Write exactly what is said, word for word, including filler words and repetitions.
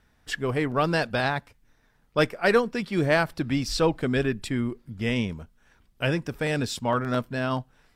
go, hey, run that back. Like, I don't think you have to be so committed to game. I think the fan is smart enough now